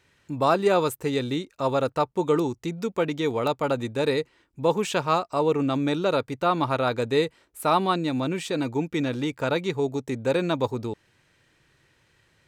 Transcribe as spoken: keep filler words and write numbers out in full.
ಬಾಲ್ಯಾವಸ್ಥೆಯಲ್ಲಿ ಅವರ ತಪ್ಪುಗಳು ತಿದ್ದುಪಡಿಗೆ ಒಳಪಡದಿದ್ದರೆ ಬಹುಶಃ ಅವರು ನಮ್ಮೆಲ್ಲರ ಪಿತಾಮಹರಾಗದೆ ಸಾಮಾನ್ಯ ಮನುಷ್ಯನ ಗುಂಪಿನಲ್ಲಿ ಕರಗಿಹೋಗುತ್ತಿದ್ದರೆನ್ನಬಹುದು.